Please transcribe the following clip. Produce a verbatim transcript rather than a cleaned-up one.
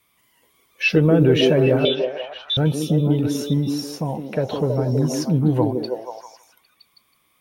Chemin de Chaillat, vingt-six mille six cent quatre-vingt-dix Bouvante